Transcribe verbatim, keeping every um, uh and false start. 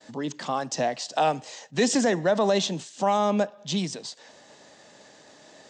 Brief context. Um, this is a revelation from Jesus.